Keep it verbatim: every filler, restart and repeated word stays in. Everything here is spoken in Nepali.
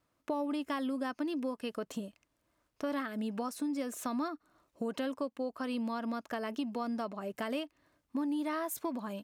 पौडीका लुगा पनि बोकेको थिएँ तर हामी बसुन्जेलसम्म होटलको पोखरी मर्मतका लागि बन्द भएकाले म निराश पो भएँ।